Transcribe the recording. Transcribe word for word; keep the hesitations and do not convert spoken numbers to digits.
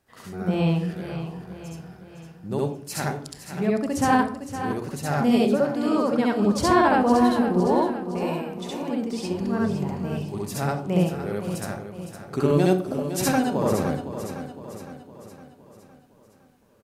네. 녹차. 묘크차. 묘크차. 네, 이것도 그냥 오차라고 하셔도 네, 충분히 뜻이 통합니다. 네. 오차. 네. 묘크차. 그러면 옥차는 뭐라고 해요?